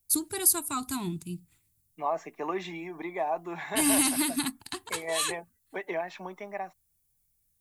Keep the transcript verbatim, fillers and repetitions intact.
super a sua falta ontem. Nossa, que elogio, obrigado. É, né, eu acho muito engraçado.